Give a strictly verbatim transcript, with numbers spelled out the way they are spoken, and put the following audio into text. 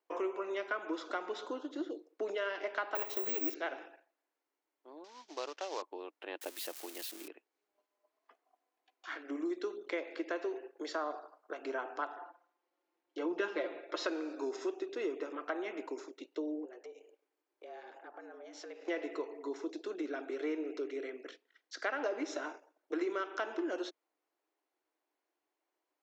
kurikulumnya kampus, kampusku itu punya e-katalog sendiri sekarang. Oh, baru tahu aku ternyata bisa punya sendiri. Ah, dulu itu kayak kita tuh misal lagi rapat, ya udah kayak pesen GoFood itu ya udah makannya di GoFood itu, nanti ya apa namanya slipnya di Go, GoFood itu dilampirin untuk di reimburse. Sekarang nggak bisa, beli makan pun harus